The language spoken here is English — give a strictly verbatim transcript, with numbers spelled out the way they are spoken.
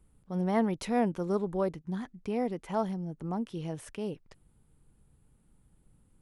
When the man returned, the little boy did not dare to tell him that the monkey had escaped.